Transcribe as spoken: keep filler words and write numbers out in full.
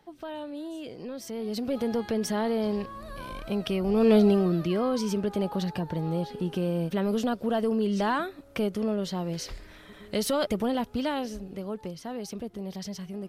Para mí, no sé, yo siempre intento pensar en, en que uno no es ningún dios y siempre tiene cosas que aprender y que el flamenco es una cura de humildad que tú no lo sabes. Eso te pone las pilas de golpe, ¿sabes? Siempre tienes la sensación de